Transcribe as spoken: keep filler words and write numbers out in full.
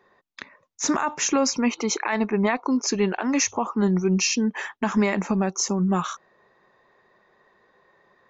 Zum Abschluss möchte ich eine Bemerkung zu den angesprochenen Wünschen nach mehr Information machen.